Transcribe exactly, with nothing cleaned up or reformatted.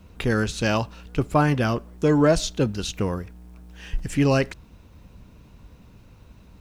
carousel to find out the rest of the story. If you like